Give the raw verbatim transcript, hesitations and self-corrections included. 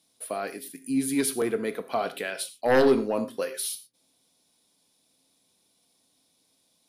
It's the easiest way to make a podcast all in one place.